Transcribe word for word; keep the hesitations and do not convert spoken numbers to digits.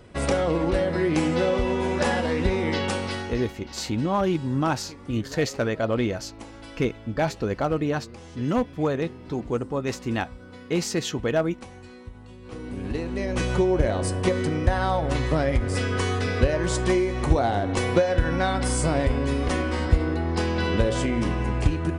Es decir, si no hay más ingesta de calorías que gasto de calorías, no puede tu cuerpo destinar ese superávit